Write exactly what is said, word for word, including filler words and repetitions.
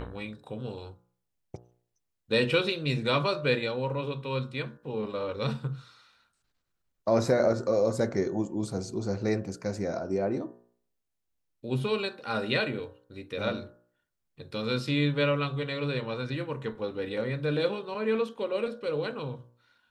muy incómodo. De hecho, sin mis gafas vería borroso todo el tiempo, la verdad. O sea, o, o sea que us- usas, usas lentes casi a, a diario. Uso lente a diario, Ajá. literal. Entonces sí, ver a blanco y negro sería más sencillo porque pues vería bien de lejos, no vería los colores, pero bueno.